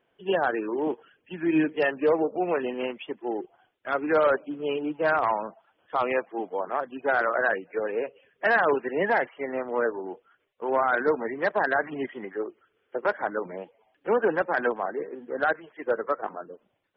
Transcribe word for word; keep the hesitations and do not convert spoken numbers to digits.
ဒီဟာတွေကိုပြည်သူတွေပြန်ပြောဖို့ပုံမှန်လင်းလင်းဖြစ်ဖို့နောက်ပြီးတော့ဒီငြိမ်အေးချမ်းအောင်ဆောင်ရွက်ဖို့ပေါ့နော်အဓိကတော့အဲ့ဒါကြီးပြောတယ်အဲ့ဒါကိုသတင်းစာရှင်းလင်းပွဲကိုဟိုဟာလုပ်မယ်ဒီနေ့ဖာလာပြီးနေဖြစ်နေလို့တစ်ပတ်ခါလုပ်မယ်တို့ဆိုနှစ်ဖာလုပ်ပါလေလာပြီးဖြစ်တော့တစ်ပတ်ခါမှလုပ်